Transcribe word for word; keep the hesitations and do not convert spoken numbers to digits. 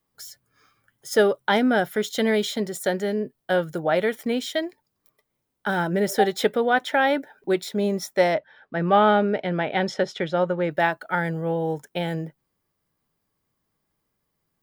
So I'm a first-generation descendant of the White Earth Nation, uh, Minnesota Chippewa tribe, which means that my mom and my ancestors all the way back are enrolled and